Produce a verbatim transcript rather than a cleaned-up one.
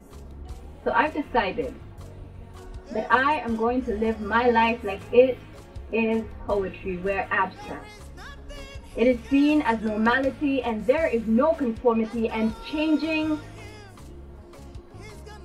So I've decided that I am going to live my life like it is poetry, where abstract. It is seen as normality and there is no conformity, and changing